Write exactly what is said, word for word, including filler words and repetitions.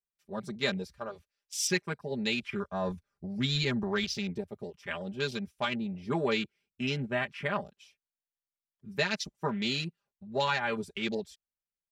Once again, this kind of cyclical nature of re-embracing difficult challenges and finding joy in that challenge. That's, for me, why I was able to